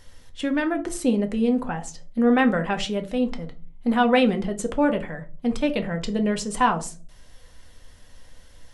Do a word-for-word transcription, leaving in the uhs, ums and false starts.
She remembered the scene at the inquest, and remembered how she had fainted, and how Raymond had supported her and taken her to the nurse's house.